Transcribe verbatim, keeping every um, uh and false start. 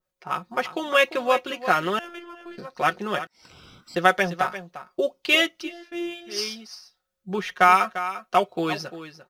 Tá? Mas como é que eu vou aplicar? Não é a mesma coisa? Claro que não é. Você vai perguntar, o que te fez buscar tal coisa?